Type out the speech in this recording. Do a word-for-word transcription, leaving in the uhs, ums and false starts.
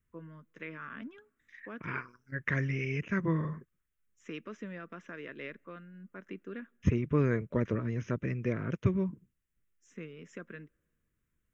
como tres años, cuatro. Ah, caleta, po. Sí, pues si mi papá sabía leer con partitura. Sí, pues en cuatro años se aprende harto, po. Sí, se aprendió